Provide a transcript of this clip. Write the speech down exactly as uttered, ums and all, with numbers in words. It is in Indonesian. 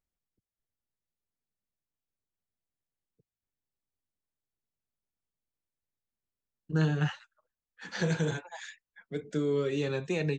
Nah, betul. Iya, nanti ada